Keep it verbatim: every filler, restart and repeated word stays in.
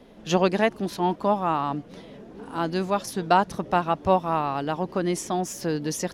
Je regrette qu'on soit encore à, à devoir se battre par rapport à la reconnaissance de certains